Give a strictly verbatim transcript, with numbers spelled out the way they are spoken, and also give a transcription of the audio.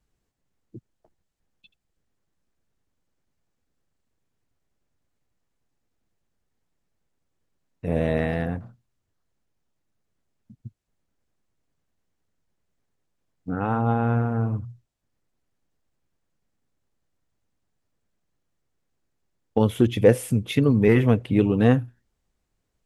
É... Ah, como se eu estivesse sentindo mesmo aquilo, né?